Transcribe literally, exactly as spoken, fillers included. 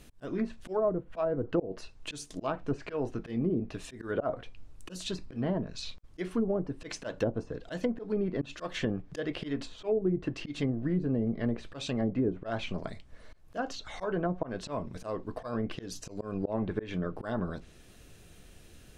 At least four out of five adults just lack the skills that they need to figure it out. That's just bananas. If we want to fix that deficit, I think that we need instruction dedicated solely to teaching reasoning and expressing ideas rationally. That's hard enough on its own without requiring kids to learn long division or grammar.